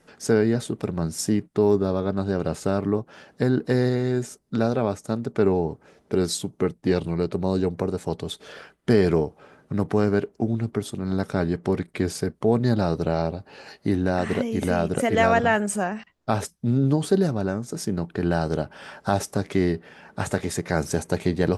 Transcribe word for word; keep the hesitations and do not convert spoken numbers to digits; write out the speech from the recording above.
Se veía súper mansito, daba ganas de abrazarlo. Él es, ladra bastante, pero, pero es súper tierno. Le he tomado ya un par de fotos. Pero no puede ver una persona en la calle porque se pone a ladrar y ladra y Ay, sí, ladra se y le ladra. abalanza. Has- no se le abalanza, sino que ladra hasta que, hasta que se canse, hasta que ya los